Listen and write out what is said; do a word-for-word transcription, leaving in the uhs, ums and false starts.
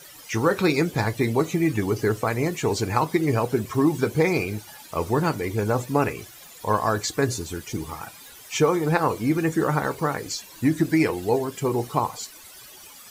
directly impacting what can you do with their financials and how can you help improve the pain of we're not making enough money or our expenses are too high. Showing them how, even if you're a higher price, you could be a lower total cost.